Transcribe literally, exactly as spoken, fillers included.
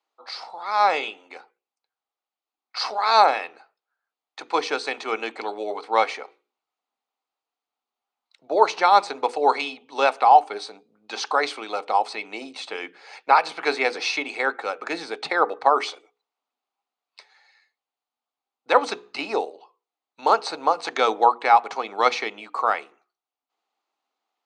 trying, trying to push us into a nuclear war with Russia. Boris Johnson, before he left office, and disgracefully left office, he needs to, not just because he has a shitty haircut, because he's a terrible person. There was a deal months and months ago worked out between Russia and Ukraine.